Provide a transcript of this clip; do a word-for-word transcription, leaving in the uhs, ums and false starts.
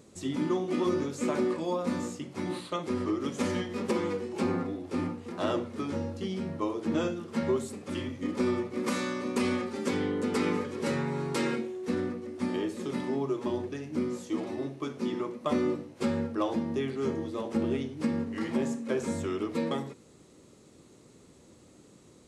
Si l'ombre de sa croix s'y couche un peu dessus, oh, un petit bonheur posthume. Est-ce trop demandé sur mon petit lopin? Plantez, je vous en prie, une espèce de pain.